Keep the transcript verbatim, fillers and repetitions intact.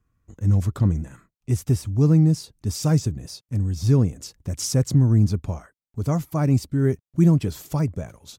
and overcoming them. It's this willingness, decisiveness, and resilience that sets Marines apart. With our fighting spirit, we don't just fight battles,